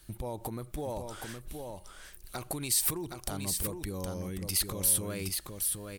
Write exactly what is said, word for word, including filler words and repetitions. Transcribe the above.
un po' come può, un po' come può. Alcuni sfruttano, Alcuni sfruttano proprio il discorso hate,